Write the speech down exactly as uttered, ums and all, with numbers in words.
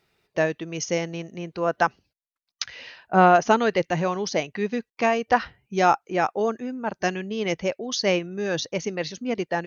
käyttäytymiseen, niin, niin tuota, ää, sanoit, että he on usein kyvykkäitä ja, ja olen ymmärtänyt niin, että he usein myös, esimerkiksi jos mietitään